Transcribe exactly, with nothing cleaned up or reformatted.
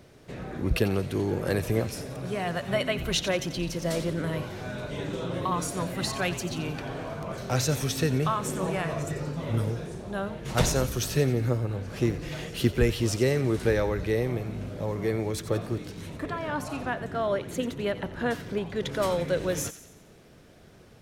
We cannot do anything else. Yeah, they, they frustrated you today, didn't they? Arsenal frustrated you. Arsenal frustrated me? Arsenal, yes. No. No? Arsenal frustrated me? No, no. He, he played his game, we play our game, and our game was quite good. Could I ask you about the goal? It seemed to be a, a perfectly good goal that was